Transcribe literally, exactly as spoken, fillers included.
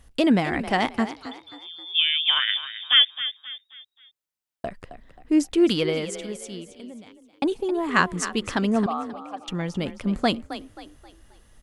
In America, in America clerk, whose duty it is to receive anything that happens to be coming along when customers make complaints.